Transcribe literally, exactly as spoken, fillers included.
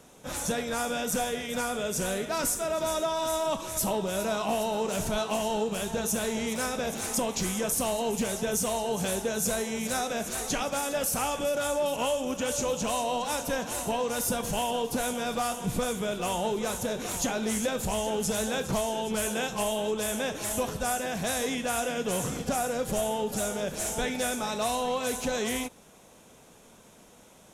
زینب زینب زینب دست بره بالا، صابر عارف عابد زینب، زاکی ساجد زاهد زینب، جبل صبر و اوج شجاعت، وارث فاطمه وقف ولایت، جلیل فاضل کامل عالمه، دختر حیدر دختر فاطمه، بین ملائکه این